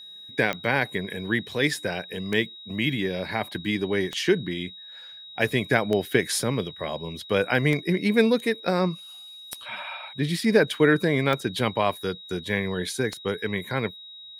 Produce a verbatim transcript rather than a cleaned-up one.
that back and, and replace that and make media have to be the way it should be, I think that will fix some of the problems. But I mean, even look at, um, did you see that Twitter thing? And not to jump off the, the January sixth, but I mean, kind of